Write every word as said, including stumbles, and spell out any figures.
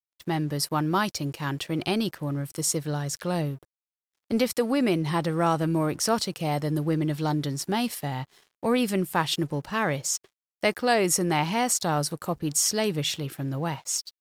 members one might encounter in any corner of the civilized globe. And if the women had a rather more exotic air than the women of London's Mayfair, or even fashionable Paris, their clothes and their hairstyles were copied slavishly from the West.